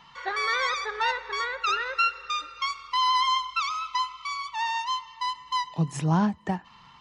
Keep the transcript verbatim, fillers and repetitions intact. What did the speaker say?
Od zlata